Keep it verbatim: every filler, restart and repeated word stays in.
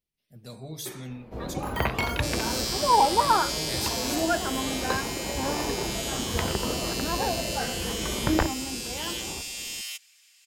And the horseman was on the path. 어머, 엄마! 이모가 다 먹는다.